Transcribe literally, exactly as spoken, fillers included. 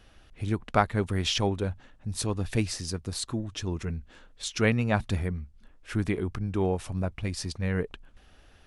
He looked back over his shoulder and saw the faces of the school children straining after him through the open door from their places near it.